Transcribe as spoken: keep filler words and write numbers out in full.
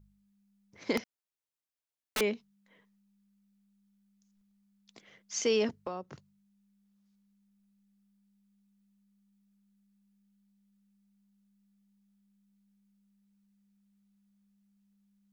Sí, sí, es pop.